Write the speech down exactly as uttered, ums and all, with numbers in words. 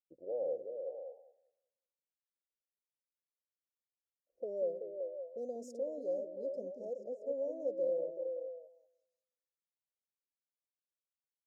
four. In Australia, you can pet a koala bear.